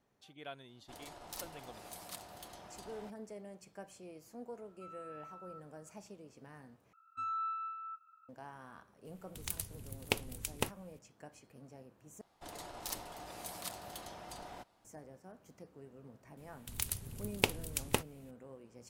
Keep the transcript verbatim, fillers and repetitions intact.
시기라는 인식이 확산된 겁니다. 지금 현재는 집값이 숨고르기를 하고 있는 건 사실이지만 인건비 상승 등으로 인해서 향후에 집값이 굉장히 비싸, 비싸져서 주택 구입을 못하면 혼인주는 영세민으로 이제